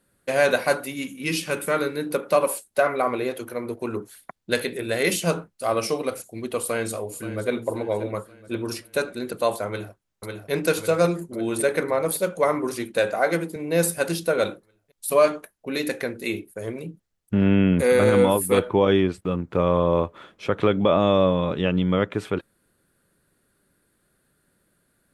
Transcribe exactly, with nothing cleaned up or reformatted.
شهاده، حد ي- يشهد فعلا ان انت بتعرف تعمل عمليات والكلام ده كله. لكن اللي هيشهد على شغلك في كمبيوتر ساينس او في المجال البرمجه عموما، البروجكتات اللي انت بتعرف تعملها. انت اشتغل وذاكر مع نفسك واعمل بروجكتات عجبت الناس هتشتغل، سواء كليتك كانت ايه، فاهمني؟ امم فاهم آه ف قصدك كويس. ده انت شكلك بقى يعني مركز في